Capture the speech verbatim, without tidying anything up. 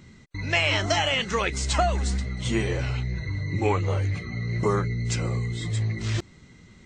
Man, that android's toast! Yeah, more like burnt toast.